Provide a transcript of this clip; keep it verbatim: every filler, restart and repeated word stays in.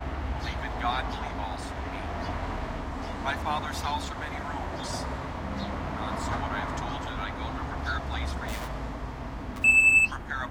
Believe in God, believe also in me. In my Father's house are many rooms. Not so what I have told you, that I go to prepare a place for you.